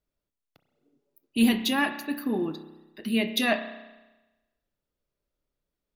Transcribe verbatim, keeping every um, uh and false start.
He had jerked the cord, but he had jerked...